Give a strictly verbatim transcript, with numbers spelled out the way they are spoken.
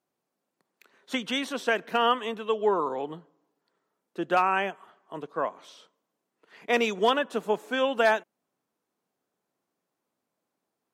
See, Jesus had come into the world to die on the cross. And He wanted to fulfill that